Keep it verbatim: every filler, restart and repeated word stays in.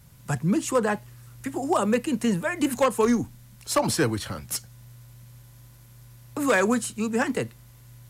But make sure that people who are making things very difficult for you. Some say witch hunt. If you are a witch, you'll be hunted.